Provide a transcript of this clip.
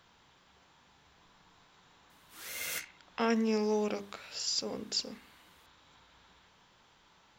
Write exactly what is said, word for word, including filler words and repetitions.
ани лорак солнце